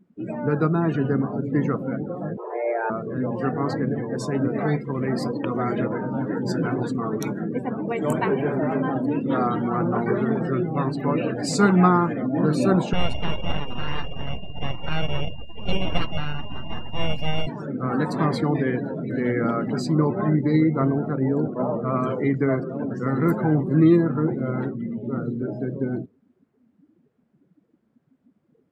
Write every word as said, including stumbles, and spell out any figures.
Le dommage est déjà fait. Euh, je pense qu'elle essaie de contrôler ce dommage avec cet annoncement. Et ça pourrait disparaître? Euh, moi, non, je ne pense pas. Seulement, la seule chose Euh, l'expansion des, des euh, casinos privés dans l'Ontario euh, et de, de reconvenir euh, de, de, de